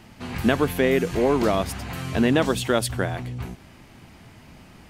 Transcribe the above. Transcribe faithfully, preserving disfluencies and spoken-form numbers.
never fade or rust, and they never stress crack.